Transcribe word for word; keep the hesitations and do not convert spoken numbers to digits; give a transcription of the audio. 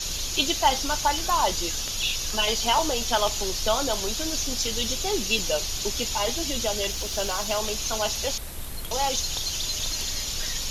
e de péssima qualidade. Mas realmente ela funciona muito no sentido de ter vida. O que faz o Rio de Janeiro funcionar realmente são as pessoas.